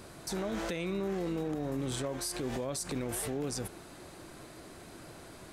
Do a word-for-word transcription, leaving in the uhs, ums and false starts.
Isso não tem no, no, nos jogos que eu gosto, que não Forza.